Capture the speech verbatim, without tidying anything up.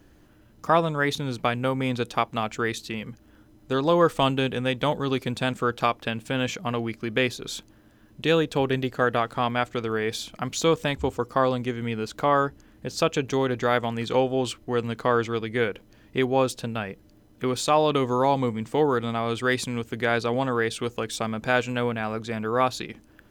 Carlin Racing is by no means a top-notch race team. They're lower funded and they don't really contend for a top ten finish on a weekly basis. Daly told IndyCar dot com after the race, "I'm so thankful for Carlin giving me this car. It's such a joy to drive on these ovals when the car is really good. It was tonight. It was solid overall moving forward, and I was racing with the guys I want to race with like Simon Pagenaud and Alexander Rossi.